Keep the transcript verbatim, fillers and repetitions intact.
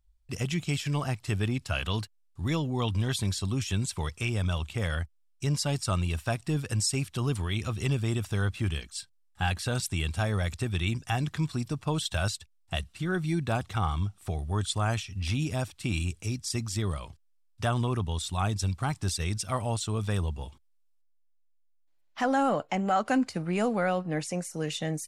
educational activity titled Real-World Nursing Solutions for A M L Care, Insights on the Effective and Safe Delivery of Innovative Therapeutics. Access the entire activity and complete the post-test at peerreview.com forward slash GFT eight sixty. Downloadable slides and practice aids are also available. Hello, and welcome to Real-World Nursing Solutions